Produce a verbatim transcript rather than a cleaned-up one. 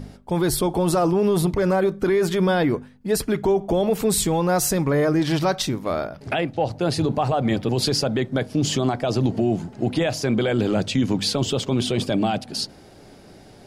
conversou com os alunos no plenário três de maio e explicou como funciona a Assembleia Legislativa. A importância do parlamento, você saber como é que funciona a Casa do Povo, o que é a Assembleia Legislativa, o que são suas comissões temáticas.